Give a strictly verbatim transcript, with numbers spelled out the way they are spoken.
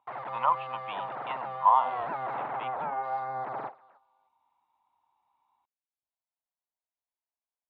The notion of being in the mind is ambiguous.